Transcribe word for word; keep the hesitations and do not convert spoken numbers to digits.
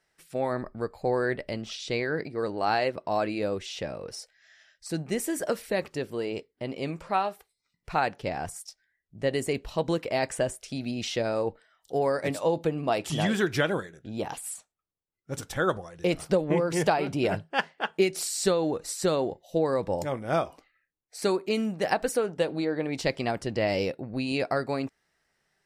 form, record, and share your live audio shows. So this is effectively an improv podcast that is a public access T V show or an it's, open mic night. User generated. Yes. That's a terrible idea. It's the worst idea. It's so, so horrible. Oh, no. So in the episode that we are going to be checking out today, we are going